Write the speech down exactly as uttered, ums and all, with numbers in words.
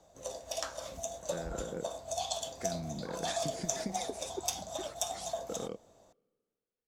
آه كان